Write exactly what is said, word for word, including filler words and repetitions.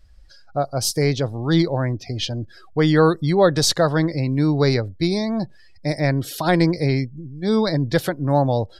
a, a stage of reorientation where you're you are discovering a new way of being and, and finding a new and different normal